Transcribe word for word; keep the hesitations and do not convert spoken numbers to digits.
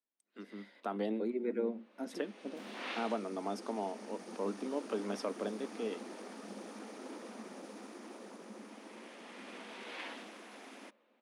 Uh-huh. También... Oye, pero... Ah, ¿sí? ¿Sí? Ah, bueno, nomás como por último, pues me sorprende que...